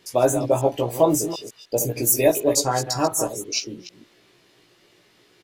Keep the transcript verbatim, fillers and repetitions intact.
Es weisen die Behauptung von sich, dass mittels Werturteilen Tatsachen bestimmt werden.